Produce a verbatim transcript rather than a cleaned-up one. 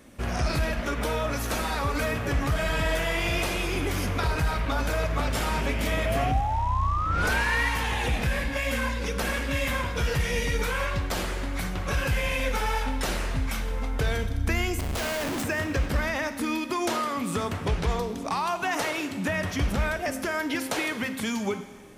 Let the bullets fly or let them rain. My life, my love, my drive, it came from rain. You burn me up, you burn me up, believer, believer. Thirteen steps and a prayer to the ones up above. All the hate that you've heard has turned your spirit to a